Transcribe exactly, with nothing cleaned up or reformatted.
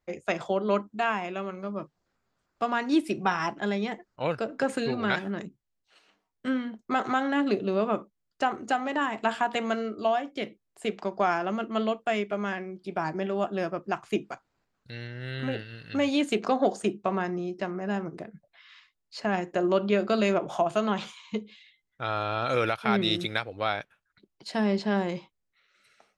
ใส่โค้ดลดได้แล้วมันก็แบบประมาณยี่สิบบาทอะไรเงี้ยก็ก็ซื้อมาหน่อยอืมมั้งมั้งนะหรือหรือว่าแบบจำจำไม่ได้ราคาเต็มมันร้อยเจ็ดสิบกว่าๆแล้วมันมันลดไปประมาณกี่บาทไม่รู้อะเหลือแบบหลักสิบอะไม่ไม่ยี่สิบก็หกสิบประมาณนี้จำไม่ได้เหมือนกันใช่แต่ลดเยอะก็เลยแบบขอซะหน่อยอ่าเออราคาดีจริงนะผมว่าใช่ใช่